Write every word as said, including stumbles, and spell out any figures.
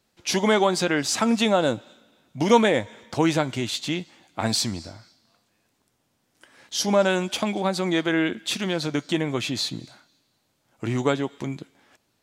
죽음의 권세를 상징하는 무덤에 더 이상 계시지 않습니다. 수많은 천국 환송 예배를 치르면서 느끼는 것이 있습니다. 우리 유가족분들,